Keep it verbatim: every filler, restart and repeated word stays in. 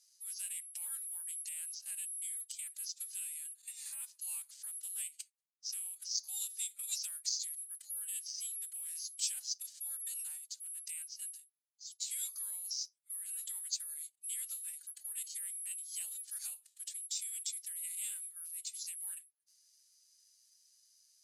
was at a barn warming dance at a new campus pavilion a half block from the lake. So, a School of the Ozarks student reported seeing the boys just before midnight when the dance ended. So two girls who were in the dormitory near the lake reported hearing men yelling for help between two and two thirty a.m. early Tuesday morning.